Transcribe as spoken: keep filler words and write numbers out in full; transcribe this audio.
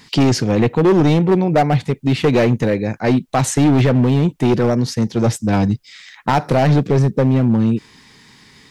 Que isso, velho. É quando eu lembro, não dá mais tempo de chegar a entrega. Aí passei hoje a manhã inteira lá no centro da cidade, atrás do presente da minha mãe.